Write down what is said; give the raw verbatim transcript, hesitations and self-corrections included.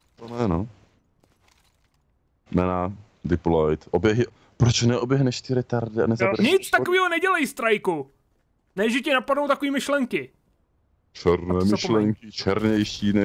To ne, no. Mana, deployed. Oběhy... Proč neoběhneš ty retardy a nezabereš? Nic takového nedělej, Strajku! Ne, že ti napadnou takový myšlenky. Černé myšlenky, černější než